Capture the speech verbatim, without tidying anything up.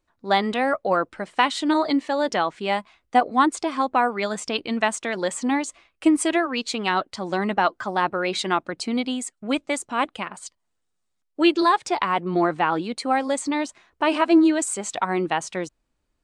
lender, or professional in Philadelphia that wants to help our real estate investor listeners, consider reaching out to learn about collaboration opportunities with this podcast. We'd love to add more value to our listeners by having you assist our investors